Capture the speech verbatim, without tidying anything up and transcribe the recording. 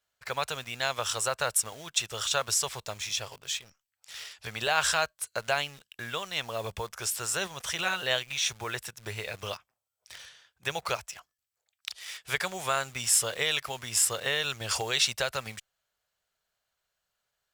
הקמת המדינה והכרזת העצמאות שהתרחשה בסוף אותם שישה חודשים. ומילה אחת עדיין לא נאמרה בפודקאסט הזה ומתחילה להרגיש בולטת בהיעדרה. דמוקרטיה. וכמובן בישראל, כמו בישראל, מאחורי שיטת הממשל